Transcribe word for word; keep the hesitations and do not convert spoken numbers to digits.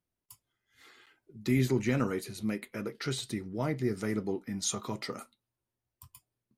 Diesel generators make electricity widely available in Socotra.